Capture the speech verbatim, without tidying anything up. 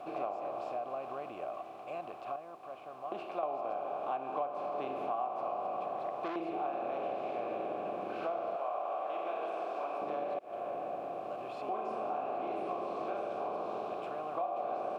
Satellite radio and a tire pressure monitor. Ich glaube an Gott, den Vater, den allmächtigen Schöpfer Himmels und der Erde, und an Jesus Christus, Gottes